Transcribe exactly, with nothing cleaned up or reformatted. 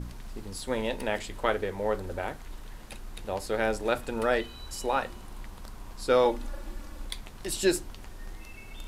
So you can swing it, and actually quite a bit more than the back. It also has left and right slide. So it's just